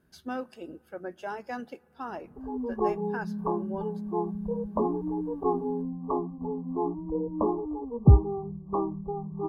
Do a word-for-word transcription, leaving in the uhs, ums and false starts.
Smoking from a gigantic pipe that they passed from one to